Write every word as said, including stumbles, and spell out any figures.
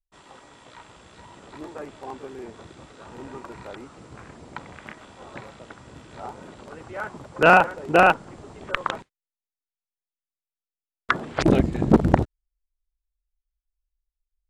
Nunca hai pompele unul de sari. Da? Olivian? Da, da.